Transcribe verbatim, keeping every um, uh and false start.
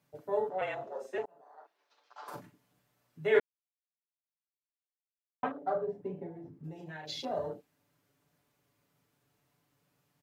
program or seminar, there one of the speakers may not show